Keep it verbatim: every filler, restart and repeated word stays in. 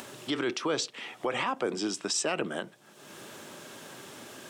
give it a twist. What happens is the sediment